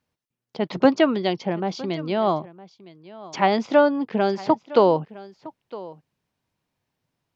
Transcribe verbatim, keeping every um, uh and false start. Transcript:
자 두 번째 문장처럼 하시면요. 자연스러운 그런 속도